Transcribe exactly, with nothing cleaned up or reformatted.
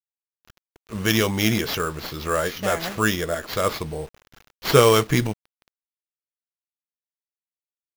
video media services, right? Sure. That's free and accessible. So if people